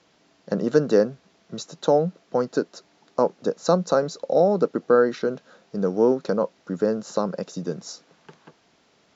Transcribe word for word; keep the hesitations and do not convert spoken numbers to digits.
and even then Mister Tong pointed out that sometimes all the preparation in the world cannot prevent some accidents